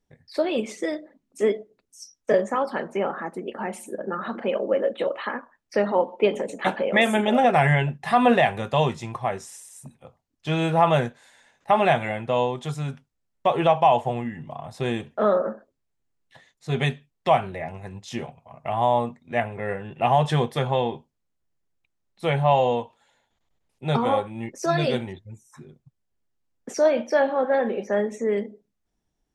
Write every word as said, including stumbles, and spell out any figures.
所以是只整艘船只有他自己快死了，然后他朋友为了救他，最后变成是他朋友死了。没有没有没有，那个男人他们两个都已经快死了，就是他们他们两个人都就是暴遇到暴风雨嘛，所以嗯，所以被断粮很久嘛，然后两个人，然后结果最后最后那个哦，女所以那个女生死了。所以最后那个女生是